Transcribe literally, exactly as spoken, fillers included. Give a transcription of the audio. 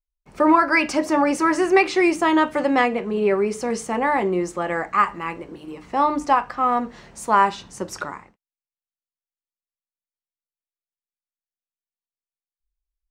For more great tips and resources, make sure you sign up for the Magnet Media Resource Center and newsletter at magnet media films dot com slash subscribe.